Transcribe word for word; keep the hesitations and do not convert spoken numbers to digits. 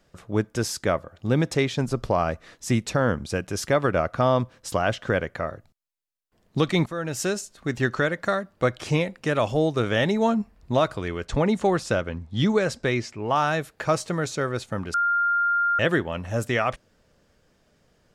with Discover. Limitations apply. See terms at discover.com slash credit card. Looking for an assist with your credit card but can't get a hold of anyone? Luckily, with twenty-four seven U S-based live customer service from Discover, everyone has the option.